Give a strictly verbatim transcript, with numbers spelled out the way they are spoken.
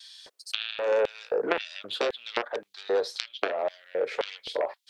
آآ لأ، أنا شايف إن الواحد يستمتع شوية بصراحة.